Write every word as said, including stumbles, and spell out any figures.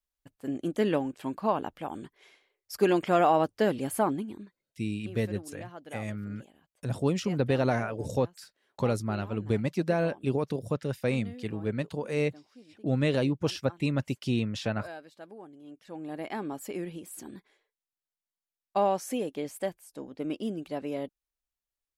inte långt från Karlaplan. Skulle hon klara av att dölja sanningen? איבד את זה. אנחנו רואים שהוא מדבר על הרוחות כל הזמן, אבל הוא באמת יודע לראות רוחות רפאים, כאילו הוא באמת רואה, הוא אומר, היו פה שבטים עתיקים שאנחנו... krånglade Emma sig ur hissen. A. Segerstedt stod det med ingraverad